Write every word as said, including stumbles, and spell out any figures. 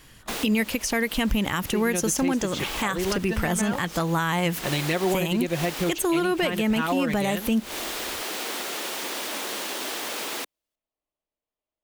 in your Kickstarter campaign afterwards, so, you know, so someone doesn't have to be present at the live and they never thing. Wanted to give a head coach it's a little bit gimmicky, but again. I think